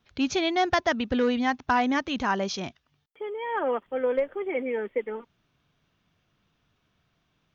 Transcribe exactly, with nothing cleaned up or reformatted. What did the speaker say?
ဒီချင်းနဲ့ပတ်သက်ပြီးဘယ်လိုများဘာများသိထားလဲရှင်ချင်းနဲ့ဟိုလိုလေးခုချိန်ထိတော့စစ်တော့